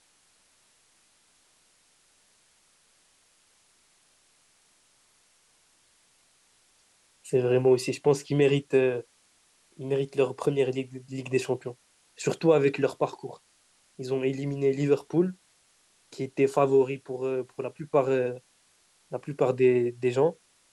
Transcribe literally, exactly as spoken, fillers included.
C'est vraiment aussi, je pense qu'ils méritent, euh, ils méritent leur première Ligue, Ligue des Champions. Surtout avec leur parcours. Ils ont éliminé Liverpool, qui était favori pour, euh, pour la plupart, euh, la plupart des, des gens.